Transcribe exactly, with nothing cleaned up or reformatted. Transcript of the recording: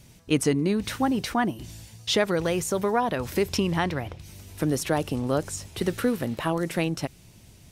It's a new twenty twenty Chevrolet Silverado fifteen hundred. From the striking looks to the proven powertrain technology.